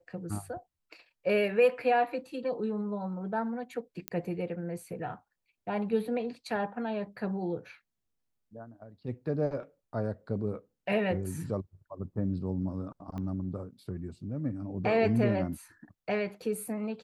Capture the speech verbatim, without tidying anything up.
ayakkabısı. E, ve kıyafetiyle uyumlu olmalı. Ben buna çok dikkat ederim mesela. Yani gözüme ilk çarpan ayakkabı olur. Yani erkekte de ayakkabı e, Evet. güzel olmalı, temiz olmalı anlamında söylüyorsun değil mi? Yani o da Evet, onu da evet. önemli. Evet, kesinlikle.